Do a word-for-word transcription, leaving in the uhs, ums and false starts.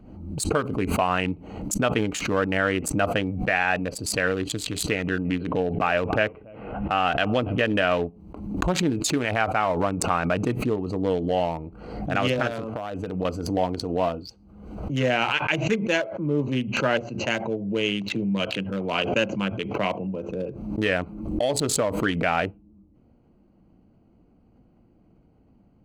It's perfectly fine. It's nothing extraordinary. It's nothing bad necessarily. It's just your standard musical biopic. Uh, and once again, no, pushing the two and a half hour runtime, I did feel it was a little long, and I was yeah. kind of surprised that it was as long as it was. Yeah, I, I think that movie tries to tackle way too much in her life. That's my big problem with it. Yeah. Also saw Free Guy.